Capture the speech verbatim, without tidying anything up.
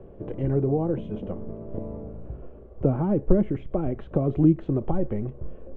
to enter the water system. The high pressure spikes cause leaks in the piping